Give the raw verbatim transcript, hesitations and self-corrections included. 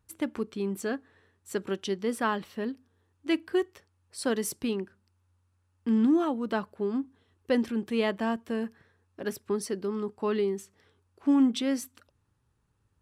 este putință să procedez altfel decât să o resping. Nu aud acum pentru întâia dată, răspunse domnul Collins cu un gest